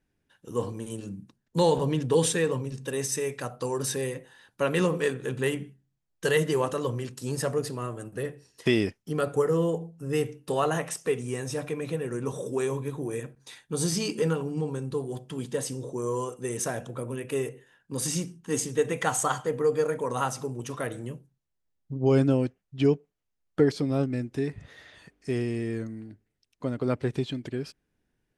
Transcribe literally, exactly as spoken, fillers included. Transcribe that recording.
dos mil, no, dos mil doce, dos mil trece, catorce. Para mí el, el- el Play tres llegó hasta el dos mil quince aproximadamente. Sí, Y me acuerdo de todas las experiencias que me generó y los juegos que jugué. No sé si en algún momento vos tuviste así un juego de esa época con el que, no sé si te, si te, te casaste, pero que recordás así con mucho cariño. bueno, yo personalmente, em, con la, con la PlayStation tres.